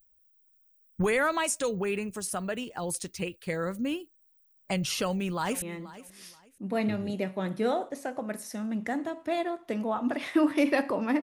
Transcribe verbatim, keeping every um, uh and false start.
Where am I still waiting for somebody else to take care of me and show me life? Bueno, mira, Juan, yo esa conversación me encanta, pero tengo hambre, voy a ir a comer.